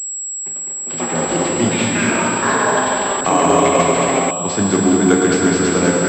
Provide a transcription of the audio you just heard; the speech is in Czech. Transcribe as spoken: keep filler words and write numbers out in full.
A poslední dobou i tak, když se stane